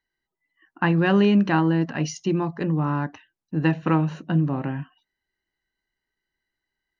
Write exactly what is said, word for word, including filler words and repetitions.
A'i wely yn galed a'i stumog yn wag, ddeffrodd yn fore.